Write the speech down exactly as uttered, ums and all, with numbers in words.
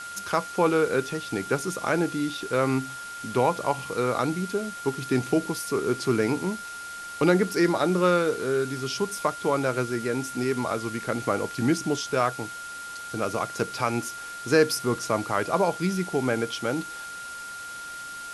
kraftvolle äh, Technik. Das ist eine, die ich ähm, dort auch äh, anbiete, wirklich den Fokus zu, äh, zu lenken. Und dann gibt es eben andere, äh, diese Schutzfaktoren der Resilienz neben, also wie kann ich meinen Optimismus stärken, das sind also Akzeptanz, Selbstwirksamkeit, aber auch Risikomanagement.